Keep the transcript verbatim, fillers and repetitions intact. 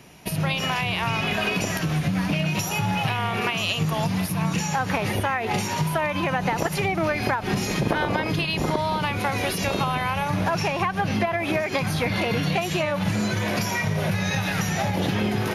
Sprained my um, um, my ankle. So. Okay, sorry, sorry to hear about that. What's your name and where are you from? Um, I'm Katie Poole and I'm from Frisco, Colorado. Okay, have a better year next year, Katie. Thank you.